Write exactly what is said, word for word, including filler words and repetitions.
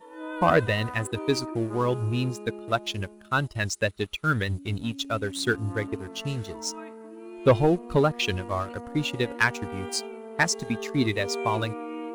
Far then as the physical world means the collection of contents that determine in each other certain regular changes, the whole collection of our appreciative attributes has to be treated as falling